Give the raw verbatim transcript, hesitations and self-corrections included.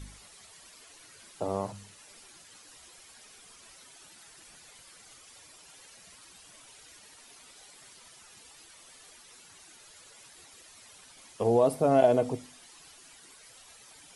اه. هو اصلا انا كنت